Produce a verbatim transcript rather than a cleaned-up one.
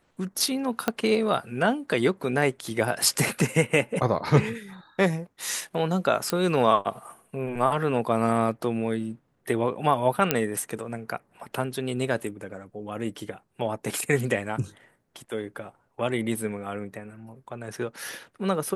うちの家系はなんか良くない気がしてて あら。もうなんかそういうのは、うん、あるのかなと思ってわ、まあわかんないですけど、なんか、まあ、単純にネガティブだからこう悪い気が回ってきてるみたいな気というか、悪いリズムがあるみたいなのもわかんないですけど、でもなんかそ